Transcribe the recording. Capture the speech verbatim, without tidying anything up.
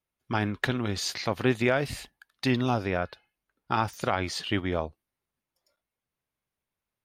Mae'n cynnwys llofruddiaeth, dunladdiad a thrais rhywiol.